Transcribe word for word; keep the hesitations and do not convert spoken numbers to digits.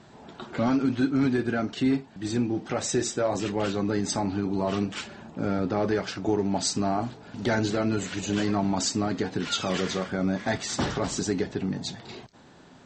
Mən ümid edirəm ki, bizim bu proseslə Azərbaycanda insan hüquqların daha da yaxşı qorunmasına, gənclərin öz gücünə inanmasına gətirib çıxardacaq, yəni əks prosesə gətirməyəcək.